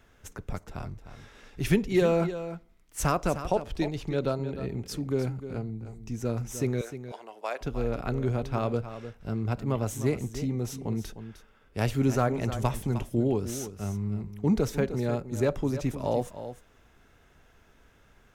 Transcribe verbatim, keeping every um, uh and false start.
gepackt haben. Ich finde ihr, ihr zarter, zarter Pop, Pop, den ich mir dann, mir dann im Zuge, im Zuge ähm, dieser, dieser Single, Single auch noch weitere angehört habe, habe ähm, hat immer was sehr Intimes und, und ja, ich würde ja, sagen, sagen entwaffnend, entwaffnend Rohes. Ähm, und das fällt und das mir fällt sehr positiv, sehr positiv auf, auf